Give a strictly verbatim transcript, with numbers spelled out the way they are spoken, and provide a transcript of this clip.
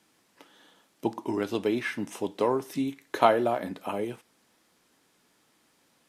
Book a reservation for Dorothy, Kyla and I